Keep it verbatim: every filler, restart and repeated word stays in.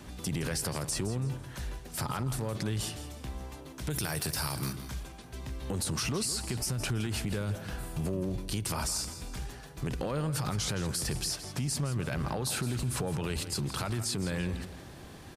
die die Restauration verantwortlich begleitet haben. Und zum Schluss gibt es natürlich wieder Wo geht was? Mit euren Veranstaltungstipps, diesmal mit einem ausführlichen Vorbericht zum traditionellen